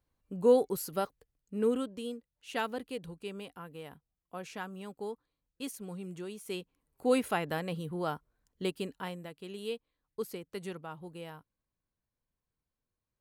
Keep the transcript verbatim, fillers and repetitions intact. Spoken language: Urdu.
گو اس وقت نور الدین شاور کے دھوکے میں آگیا اور شامیوں کو اس مہم جوئی سے کوئی فائدہ نہیں ہوا لیکن آئندہ کے لیے اسے تجربہ ہو گیا۔